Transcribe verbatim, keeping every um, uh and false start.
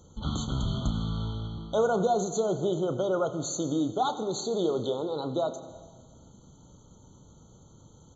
Hey, what up guys, it's Eric V here, Beta Records T V, back in the studio again, and I've got